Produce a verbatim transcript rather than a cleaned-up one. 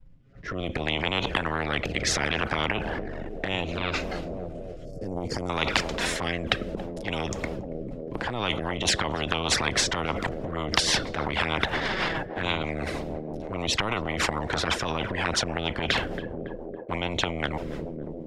truly believe in it and we're like excited about it, and uh, and we kind of like find, you know, kind of like rediscover those like startup roots that we had um, when we started Reform, because I felt like we had some really good momentum and